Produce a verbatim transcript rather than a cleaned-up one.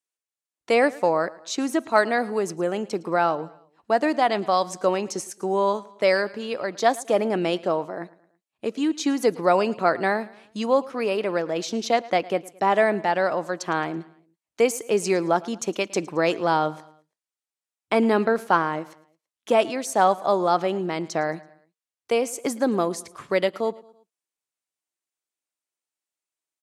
Therefore, choose a partner who is willing to grow, whether that involves going to school, therapy, or just getting a makeover. If you choose a growing partner, you will create a relationship that gets better and better over time. This is your lucky ticket to great love. And number five, get yourself a loving mentor. This is the most critical